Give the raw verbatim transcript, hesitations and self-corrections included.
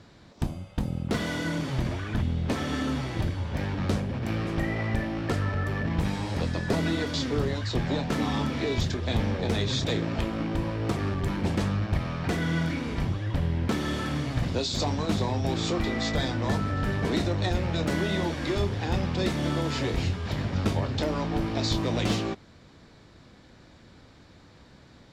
That the bloody experience of Vietnam is to end in a stalemate. This summer's almost certain standoff will either end in real give and take negotiations or terrible escalation.